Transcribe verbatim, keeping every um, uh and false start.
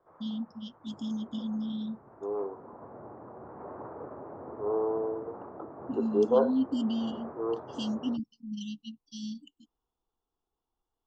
Nih, kayak gitu ini kayak ini. Hmm. Hmm. Terus hmm, sama waktu di hmm. S M P juga dari P P.